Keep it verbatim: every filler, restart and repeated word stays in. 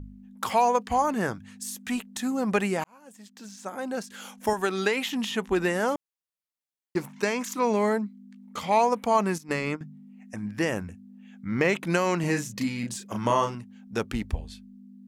Call upon Him. Speak to Him. But He has. He's designed us for a relationship with Him. Give thanks to the Lord. Call upon His name. And then make known His deeds among the peoples.